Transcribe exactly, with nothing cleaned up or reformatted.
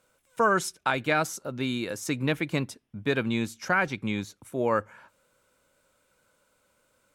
First, I guess the significant bit of news, tragic news for